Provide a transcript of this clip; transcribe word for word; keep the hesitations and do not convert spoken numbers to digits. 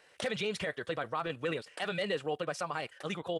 Kevin James character, played by Robin Williams. Eva Mendes role, played by Salma Hayek. Allegra Cole,